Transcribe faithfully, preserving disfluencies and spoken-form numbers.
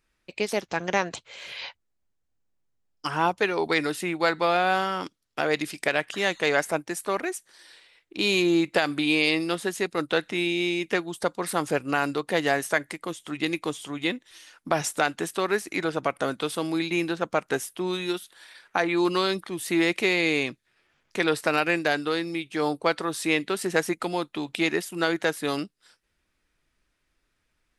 Hay que ser tan grande. Ah, pero bueno, sí, igual voy a, a verificar aquí, acá hay bastantes torres. Y también, no sé si de pronto a ti te gusta por San Fernando, que allá están que construyen y construyen bastantes torres y los apartamentos son muy lindos, aparte estudios. Hay uno inclusive que, que lo están arrendando en millón cuatrocientos, es así como tú quieres una habitación.